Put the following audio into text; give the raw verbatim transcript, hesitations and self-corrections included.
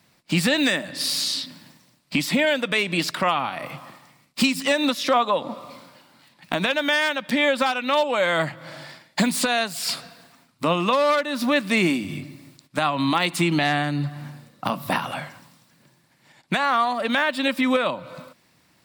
He's in this. He's hearing the babies cry. He's in the struggle. And then a man appears out of nowhere and says, "The Lord is with thee, thou mighty man of valor." Now, imagine, if you will,